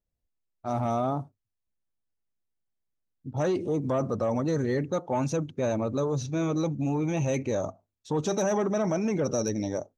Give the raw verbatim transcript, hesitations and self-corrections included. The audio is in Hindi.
हाँ हाँ। भाई एक बात बताओ मुझे, रेड का कॉन्सेप्ट क्या है? मतलब उसमें, मतलब मूवी में है क्या? सोचा तो है बट मेरा मन नहीं करता देखने का।